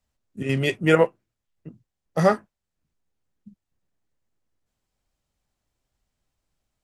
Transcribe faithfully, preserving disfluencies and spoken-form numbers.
Y mi, mi hermano, ajá,